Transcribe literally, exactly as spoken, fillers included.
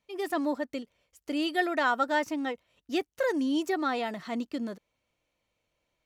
ആധുനിക സമൂഹത്തിൽ സ്ത്രീകളുടെ അവകാശങ്ങൾ എത്ര നീചമായാണ് ഹനിക്കുന്നത്.